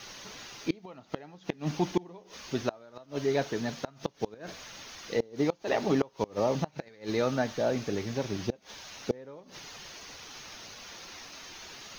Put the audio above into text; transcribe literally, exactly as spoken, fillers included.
Y bueno, esperemos que en un futuro, pues la verdad no llegue a tener tanto poder. Eh, digo, estaría muy loco, ¿verdad? Una rebelión acá de inteligencia artificial. Pero